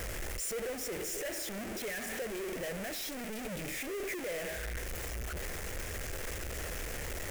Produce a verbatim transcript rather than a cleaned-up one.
C'est dans cette station qu'est installée la machinerie du funiculaire.